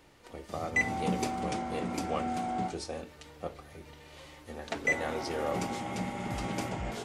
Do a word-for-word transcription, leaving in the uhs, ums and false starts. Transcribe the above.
zero point five, and again it'll be, it'll be one percent upgrade, and right now it's zero.